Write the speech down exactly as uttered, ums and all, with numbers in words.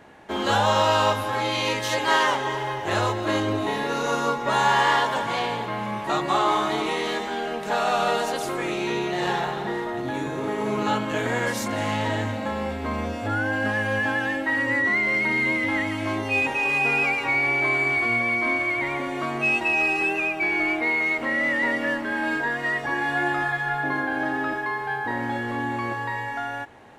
Love reaching out, helping you by the hand. Come on in, 'cause it's free now, and you'll understand.